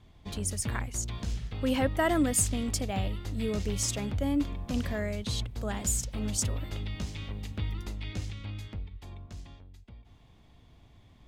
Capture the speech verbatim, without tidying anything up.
Jesus Christ. We hope that in listening today, you will be strengthened, encouraged, blessed, and restored.